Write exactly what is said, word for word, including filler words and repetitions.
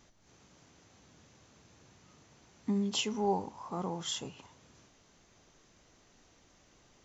ничего хорошей